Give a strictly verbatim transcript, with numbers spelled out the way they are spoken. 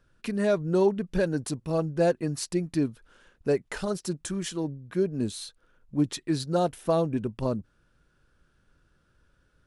can have no dependence upon that instinctive, that constitutional goodness which is not founded upon